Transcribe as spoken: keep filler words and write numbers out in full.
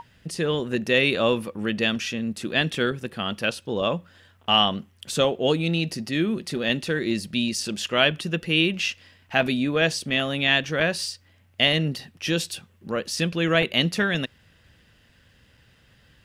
until the day of redemption to enter the contest below. Um, so all you need to do to enter is be subscribed to the page, have a U S mailing address, and just write, simply write enter in the